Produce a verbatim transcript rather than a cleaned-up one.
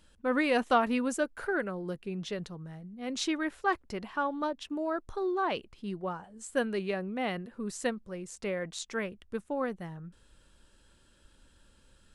Maria thought he was a colonel-looking gentleman, and she reflected how much more polite he was than the young men who simply stared straight before them.